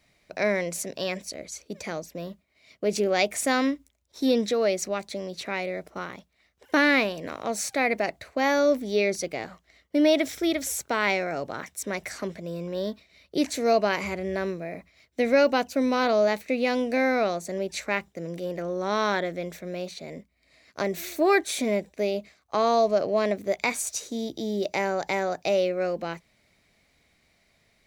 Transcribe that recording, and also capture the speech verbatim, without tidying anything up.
earned some answers, he tells me. Would you like some? He enjoys watching me try to reply. Fine, I'll start about twelve years ago. We made a fleet of spy robots, my company and me. Each robot had a number. The robots were modeled after young girls, and we tracked them and gained a lot of information. Unfortunately, all but one of the S T E L L A robots